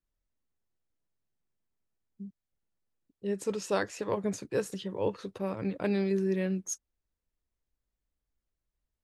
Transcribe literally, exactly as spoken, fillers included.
Jetzt, wo du sagst, ich habe auch ganz vergessen, ich habe auch so ein paar An- Anime-Serien